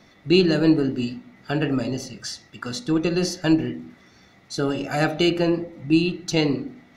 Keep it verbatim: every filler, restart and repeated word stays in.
B eleven will be one hundred minus six because total is one hundred. So I have taken B ten